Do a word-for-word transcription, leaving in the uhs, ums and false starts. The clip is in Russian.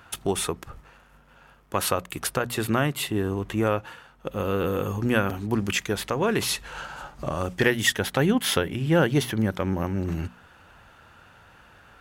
способ посадки. Кстати, знаете, вот я, э, у меня бульбочки оставались, э, периодически остаются, и я, есть у меня там... Э,